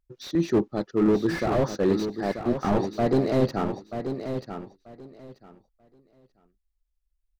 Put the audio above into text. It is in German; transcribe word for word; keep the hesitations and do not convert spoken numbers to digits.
psychopathologische Auffälligkeiten auch bei den Eltern.